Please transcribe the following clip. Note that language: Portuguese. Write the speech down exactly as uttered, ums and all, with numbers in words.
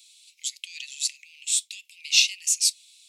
Os tutores, os alunos topam mexer nessas coisas.